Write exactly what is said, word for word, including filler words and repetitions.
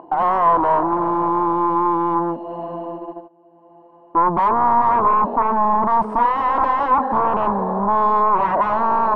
العالمين أبلغكم رسالات ربي